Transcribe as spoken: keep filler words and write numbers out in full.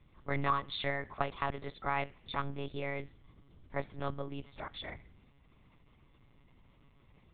We're not sure quite how to describe Zhang Dehir's personal belief structure.